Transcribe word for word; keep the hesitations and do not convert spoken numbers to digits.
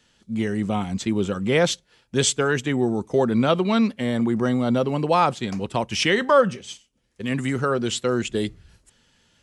Gary Vines. He was our guest. This Thursday we'll record another one, and we bring another one of the wives in. We'll talk to Sherry Burgess and interview her this Thursday.